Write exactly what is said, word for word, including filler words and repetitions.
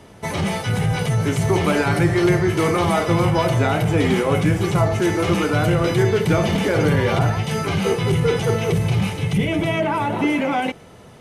इसको बजाने के लिए भी दोनों हाथों में बहुत जान चाहिए और जिस हिसाब से दोनों बजा रहे हैं और ये तो जंप कर रहे हैं यार। ये मेरा